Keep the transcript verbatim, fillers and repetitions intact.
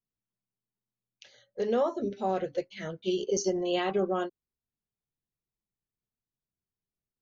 The northern part of the county is in the Adirondack